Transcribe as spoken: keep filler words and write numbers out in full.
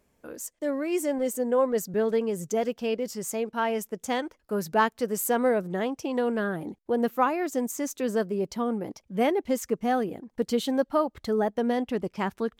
The reason this enormous building is dedicated to Saint Pius the tenth goes back to the summer of nineteen oh nine, when the Friars and Sisters of the Atonement, then Episcopalian, petitioned the Pope to let them enter the Catholic